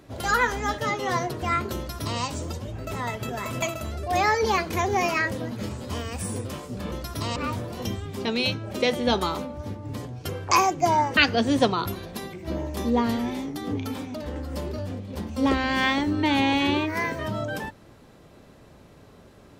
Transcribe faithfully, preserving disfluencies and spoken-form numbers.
有很多科学家 S， 对不对？我有两科学家说 S。小咪，这是什么？那个。那个是什么？蓝莓。蓝莓。